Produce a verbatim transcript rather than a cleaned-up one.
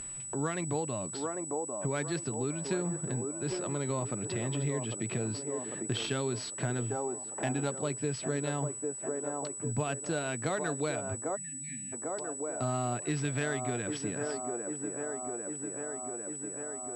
Running Bulldogs, Running Bulldogs, who I just alluded to, and this I'm going to go off on a tangent here just because the show is kind of ended up like this right now. But uh, Gardner Webb uh, is a very good F C S.